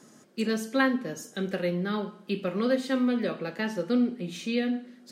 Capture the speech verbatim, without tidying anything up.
I les plantes, amb terreny nou i per no deixar en mal lloc la casa d'on eixien,